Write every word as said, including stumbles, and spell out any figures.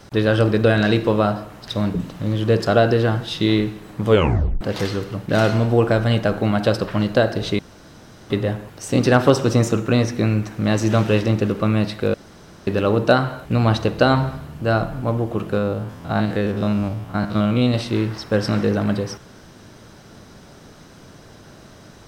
Deja joc de doi ani la Lipova, în județ Arad deja și voi acest lucru. Dar mă bucur că a venit acum această oportunitate și ideea. Sincer, am fost puțin surprins când mi-a zis domnul președinte după meci că e de la U T A. Nu mă așteptam, dar mă bucur că are încredere domnul în mine și sper să nu dezamăgesc.